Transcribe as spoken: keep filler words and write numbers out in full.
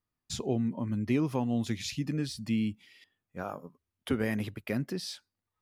om, om een deel van onze geschiedenis die ja, te weinig bekend is,